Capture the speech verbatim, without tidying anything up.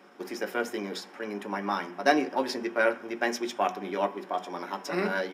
What is the first thing you spring into my mind? But then it obviously dep depends which part of New York, which part of Manhattan. Mm-hmm. uh,